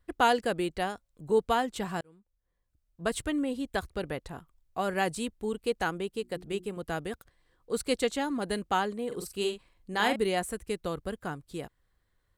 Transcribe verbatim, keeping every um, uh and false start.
اندر پال کا بیٹا گوپال چہارم بچپن میں ہی تخت پر بیٹھا اور راجیب پور کے تانبے کے کتبے کے مطابق اس کے چچا مدن پال نے اس کے نائب ریاست کے طور پر کام کیا۔